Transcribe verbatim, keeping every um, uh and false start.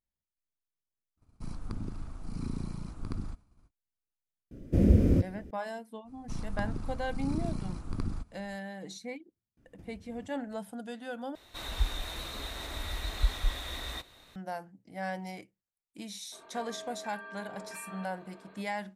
Evet, bayağı zormuş ya. Ben bu kadar bilmiyordum. Ee, şey peki hocam, lafını bölüyorum ama yani iş çalışma şartları açısından peki diğer